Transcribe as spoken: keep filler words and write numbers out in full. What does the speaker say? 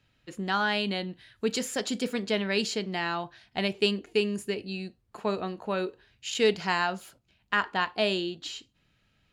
was nine, and we're just such a different generation now. And I think things that you quote unquote should have at that age